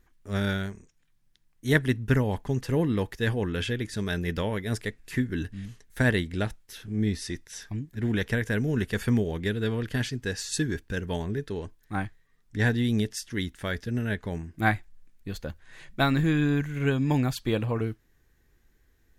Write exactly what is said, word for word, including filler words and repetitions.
Uh, jävligt bra kontroll och det håller sig liksom än idag. Ganska kul. Mm. Färgglatt, mysigt. Mm. Roliga karaktärer med olika förmågor. Det var väl kanske inte supervanligt då. Nej. Vi hade ju inget Street Fighter när det kom. Nej, just det. Men hur många spel har du